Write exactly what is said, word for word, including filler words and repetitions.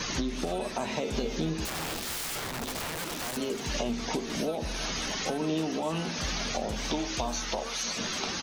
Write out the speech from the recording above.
Before I had the internet and could walk only one or two bus stops.